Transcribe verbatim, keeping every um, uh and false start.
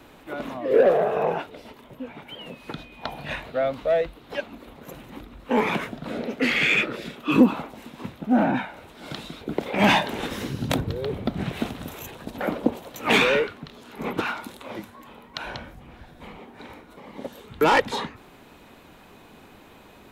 Drive hard. Yeah. Ground fight. Yep. Right.